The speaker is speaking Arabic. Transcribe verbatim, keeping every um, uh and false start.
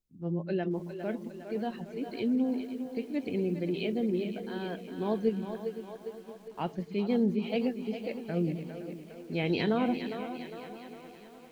بم- لما فكرت في كده حسيت انه فكرة ان البني ادم يبقى ناضج عاطفيا دي حاجة بتفرق قوي. يعني انا اعرف